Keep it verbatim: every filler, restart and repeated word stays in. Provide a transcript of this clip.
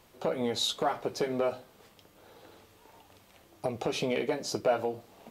putting a scrap of timber and pushing it against the bevel